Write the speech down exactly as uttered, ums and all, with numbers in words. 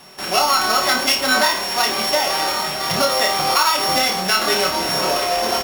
Well, look, I'm taking her back, like you said. Listen, I said nothing of the sort.